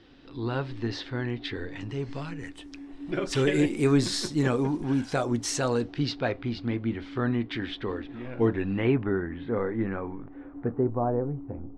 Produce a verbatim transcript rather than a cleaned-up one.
loved this furniture, and they bought it. No so it, it was, you know, we thought we'd sell it piece by piece, maybe to furniture stores yeah. or to neighbors, or you know, but they bought everything.